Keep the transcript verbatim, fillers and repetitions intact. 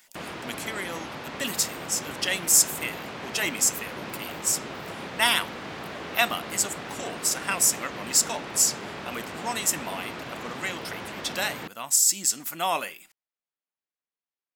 the mercurial abilities of James Saphir, or Jamie Saphir on keys. Now, Emma is of course a house singer at Ronnie Scott's, and with Ronnie's in mind, I've got a real treat for you today with our season finale.